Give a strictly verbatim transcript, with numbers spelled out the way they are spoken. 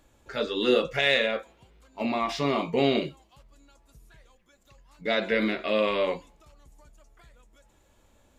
Cause a little path on my son, boom. Goddamn it, uh,